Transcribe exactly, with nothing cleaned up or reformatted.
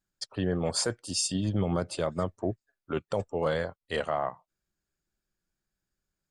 Exprimer mon scepticisme en matière d'impôts, le temporaire est rare.